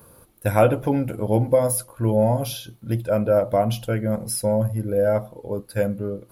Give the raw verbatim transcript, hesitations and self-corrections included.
Der Haltepunkt Rombas-Coulanges liegt an der Bahnstrecke Saint-Hilaire–Autemple.